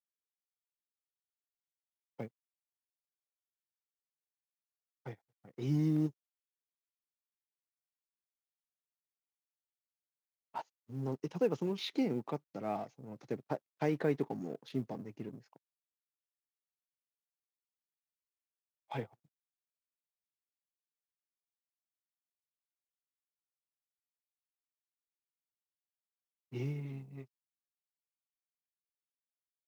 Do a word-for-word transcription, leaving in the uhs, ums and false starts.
はい。はいはい。ええ。あ、そんな、え、例えばその試験受かったら、その、例えば、た大会とかも審判できるんですか？はいはい。ええ。